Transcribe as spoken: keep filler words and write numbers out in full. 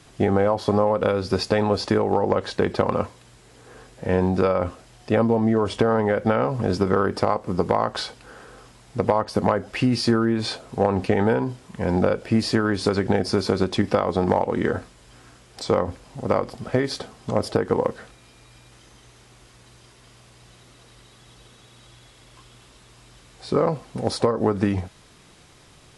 You may also know it as the stainless steel Rolex Daytona. And uh, the emblem you are staring at now is the very top of the box. The box that my P Series one came in, and that P Series designates this as a two thousand model year. So, without haste, let's take a look. So, we'll start with the